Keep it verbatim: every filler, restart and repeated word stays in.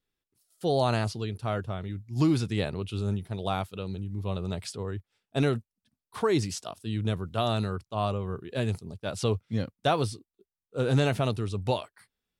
full on asshole the entire time. You lose at the end, which is then you kind of laugh at them and you move on to the next story. And they're crazy stuff that you've never done or thought of or anything like that. So yeah, that was, uh, and then I found out there was a book.